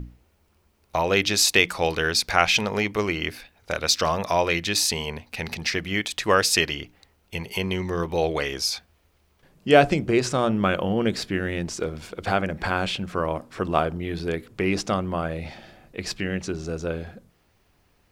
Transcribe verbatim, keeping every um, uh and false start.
All ages stakeholders passionately believe that a strong all ages scene can contribute to our city in innumerable ways. Yeah, I think based on my own experience of, of having a passion for for live music, based on my experiences as a